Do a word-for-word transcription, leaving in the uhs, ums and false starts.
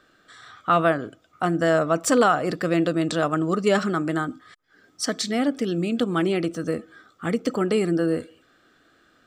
அவள் அந்த வத்சலா இருக்க வேண்டும் என்று அவன் உறுதியாக நம்பினான். சற்று நேரத்தில் மீண்டும் மணி அடித்தது. அடித்து கொண்டே இருந்தது.